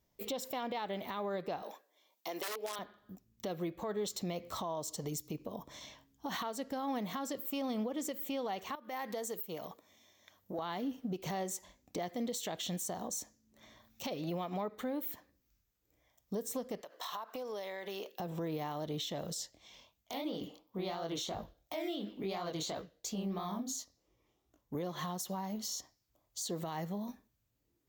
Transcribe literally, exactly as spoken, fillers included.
just found out an hour ago, and they want the reporters to make calls to these people. Oh, how's it going? How's it feeling? What does it feel like? How bad does it feel? Why? Because death and destruction sells. Okay, you want more proof? Let's look at the popularity of reality shows. Any reality show, any reality show. Teen Moms, Real Housewives, Survival,